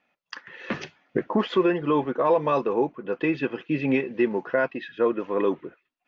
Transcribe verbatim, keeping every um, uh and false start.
We koesterden geloof ik allemaal de hoop dat deze verkiezingen democratisch zouden verlopen.